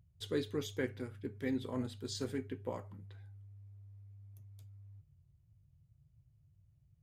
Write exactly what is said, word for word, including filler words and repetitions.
Space perspective depends on a specific department.